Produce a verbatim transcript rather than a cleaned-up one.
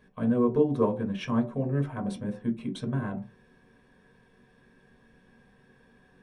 I know a bulldog in a shy corner of Hammersmith who keeps a man.